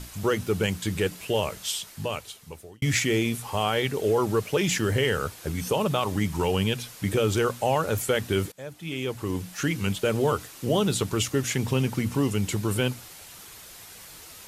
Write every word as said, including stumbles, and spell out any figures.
Break the bank to get plugs. But before you shave, hide, or replace your hair, have you thought about regrowing it? Because there are effective F D A-approved treatments that work. One is a prescription clinically proven to prevent